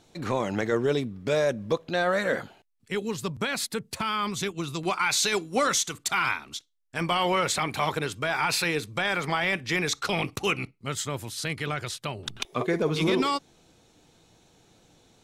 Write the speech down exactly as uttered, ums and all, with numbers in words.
Bighorn make a really bad book narrator? It was the best of times. It was the, I say, worst of times. And by worst, I'm talking as bad, I say as bad as my Aunt Jenny's corn pudding. That stuff will sink you like a stone. Okay, that was you a little...